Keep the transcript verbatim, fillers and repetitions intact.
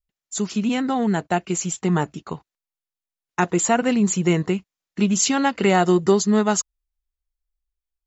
sugiriendo un ataque sistemático. A pesar del incidente, Trivision ha creado dos nuevas